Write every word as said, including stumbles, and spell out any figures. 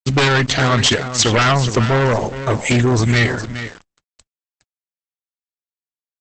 Salisbury Township surrounds the borough of Eagles Mere.